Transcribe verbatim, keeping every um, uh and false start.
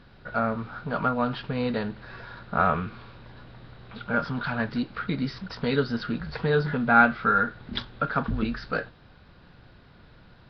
um, got my lunch made, and um, I got some kind of deep, pretty decent tomatoes this week. The tomatoes have been bad for a couple weeks, but